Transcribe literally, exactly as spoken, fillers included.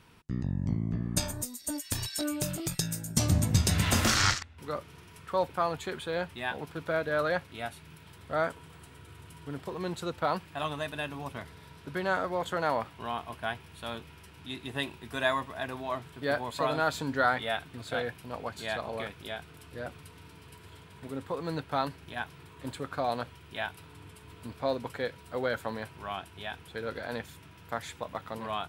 We've got twelve pound of chips here, yeah. What we prepared earlier. Yes. Right, we're going to put them into the pan. How long have they been out of water? They've been out of water an hour. Right, okay. So you, you think a good hour out of water to yeah, before so they're nice and dry. Yeah, you can okay. see they're not wet yeah, at all. Good. Yeah. Yeah. We're going to put them in the pan. Yeah. Into a corner. Yeah. And pour the bucket away from you. Right, yeah. So you don't get any fast splat back on you. Right,